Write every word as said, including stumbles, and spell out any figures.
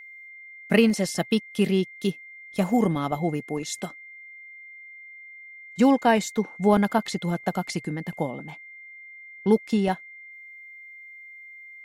Prinsessa Pikkiriikki ja hurmaava huvipuisto. Julkaistu vuonna kaksituhattakaksikymmentäkolme. Lukija